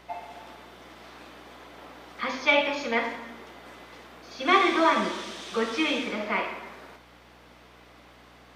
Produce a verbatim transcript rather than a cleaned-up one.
発車いたします。閉まるドアにご注意ください。